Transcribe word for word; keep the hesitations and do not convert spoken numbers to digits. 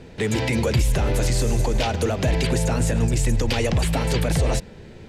Mi tengo a distanza, si sono un codardo, l'avverti quest'ansia, non mi sento mai abbastanza, ho perso la